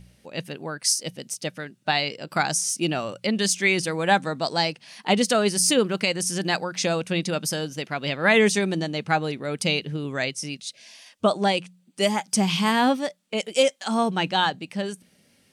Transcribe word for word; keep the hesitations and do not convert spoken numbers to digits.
if it works, if it's different by across, you know, industries or whatever. But like, I just always assumed, okay, this is a network show with twenty-two episodes. They probably have a writer's room and then they probably rotate who writes each. But like that to have it, it oh my God, because